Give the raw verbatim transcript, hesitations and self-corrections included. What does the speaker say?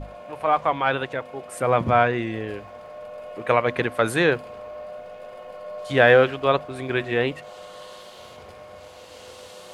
Vou falar com a Mari daqui a pouco se ela vai... o que ela vai querer fazer. Que aí eu ajudo ela com os ingredientes.